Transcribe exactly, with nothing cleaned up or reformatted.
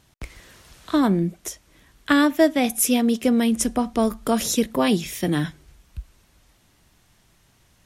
Ond, a fyddet ti am i gymaint o bobl golli'r gwaith yna?